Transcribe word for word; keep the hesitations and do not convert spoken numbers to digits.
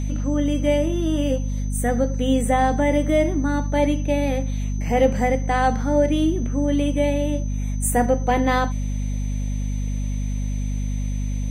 भूल गए सब पिज्जा बर्गर माँ पर के घर भरता भौरी भूल गए सब पना